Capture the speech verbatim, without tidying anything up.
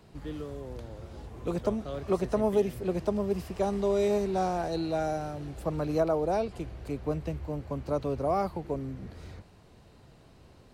de los lo que estamos lo que estamos verif- lo que estamos verificando es la, la formalidad laboral, que, que cuenten con contrato de trabajo, con